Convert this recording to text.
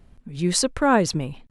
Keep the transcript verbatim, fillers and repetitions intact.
You surprise me.